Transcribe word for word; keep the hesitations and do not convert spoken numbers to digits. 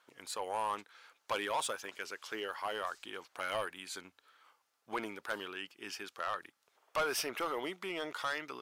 and so on. But he also, I think, has a clear hierarchy of priorities, and winning the Premier League is his priority. By the same token, are we being unkind